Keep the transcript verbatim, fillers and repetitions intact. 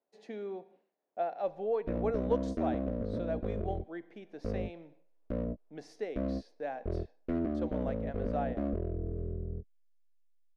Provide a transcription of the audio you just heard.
to uh, avoid and what it looks like so that we won't repeat the same mistakes that someone like Amaziah